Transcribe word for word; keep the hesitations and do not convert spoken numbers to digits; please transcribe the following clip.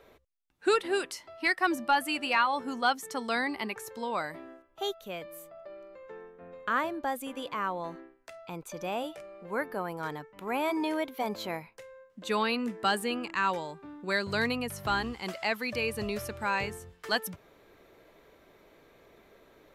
Hoot hoot! Here comes Buzzy the owl who loves to learn and explore. Hey kids! I'm Buzzy the owl, and today we're going on a brand new adventure. Join Buzzing Owl, where learning is fun and every day's a new surprise. Let's